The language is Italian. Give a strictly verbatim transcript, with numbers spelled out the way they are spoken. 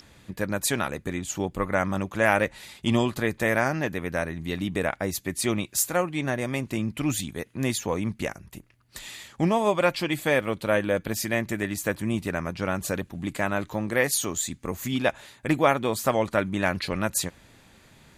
internazionale per il suo programma nucleare. Inoltre Teheran deve dare il via libera a ispezioni straordinariamente intrusive nei suoi impianti. Un nuovo braccio di ferro tra il Presidente degli Stati Uniti e la maggioranza repubblicana al Congresso si profila riguardo stavolta al bilancio nazionale.